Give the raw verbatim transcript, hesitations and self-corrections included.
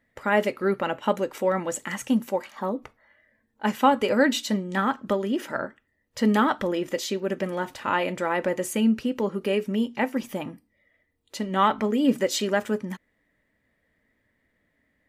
private group on a public forum was asking for help, I fought the urge to not believe her, to not believe that she would have been left high and dry by the same people who gave me everything, to not believe that she left with nothing.